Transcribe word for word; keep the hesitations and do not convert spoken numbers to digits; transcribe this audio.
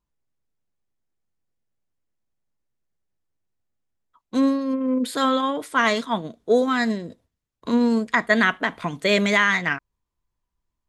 อืมโซโล่ไฟท์ของอ้วนอืมอาจจะนับแบบของเจไม่ได้นะ